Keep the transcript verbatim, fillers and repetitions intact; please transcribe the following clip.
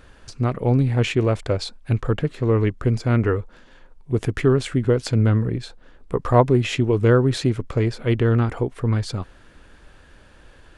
Not only has she left us, and particularly Prince Andrew, with the purest regrets and memories, but probably she will there receive a place I dare not hope for myself.